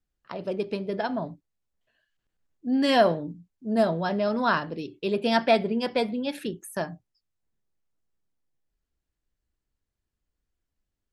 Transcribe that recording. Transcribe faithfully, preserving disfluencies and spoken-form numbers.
Aí vai depender da mão. Não, não, o anel não abre. Ele tem a pedrinha, a pedrinha é fixa.